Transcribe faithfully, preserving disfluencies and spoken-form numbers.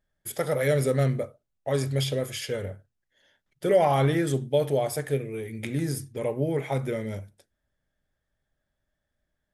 افتكر ايام زمان بقى، وعايز يتمشى بقى في الشارع. طلعوا عليه ضباط وعساكر انجليز ضربوه لحد ما مات.